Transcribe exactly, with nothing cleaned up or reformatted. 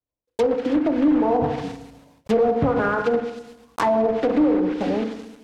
oitenta mil mortes relacionadas a essa doença, né?